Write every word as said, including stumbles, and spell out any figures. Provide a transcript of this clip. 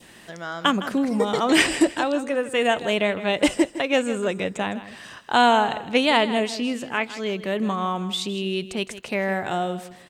Mom. I'm a cool mom. I was going to say that later, but I guess this is a good time. Uh, but yeah, no, she's actually a good mom. She takes care of